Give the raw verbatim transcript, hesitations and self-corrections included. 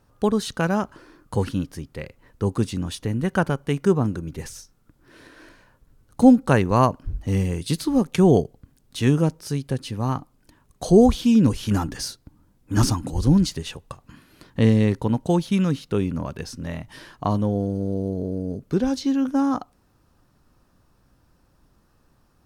幌氏からコーヒーについて独自の視点で語っていく番組です。今回は、えー、実は今日じゅうがつついたちはコーヒーの日なんです。皆さんご存知でしょうか？えー、このコーヒーの日というのはですね、あのー、ブラジルが